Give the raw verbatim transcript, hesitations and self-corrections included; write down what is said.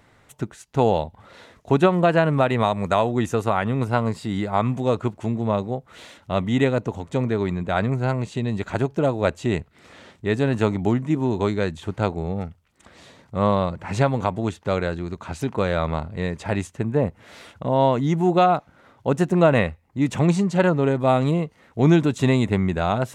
스토어. 고정 가자는 말이 막 나오고 있어서 안윤상 씨 안부가 급 궁금하고 어, 미래가 또 걱정되고 있는데 안윤상 씨는 이제 가족들하고 같이 예전에 저기 몰디브 거기가 좋다고 어, 다시 한번 가보고 싶다 그래가지고 또 갔을 거예요 아마. 예, 잘 있을 텐데 어, 이 부가 어쨌든 간에 이 정신차려 노래방이 오늘도 진행이 됩니다.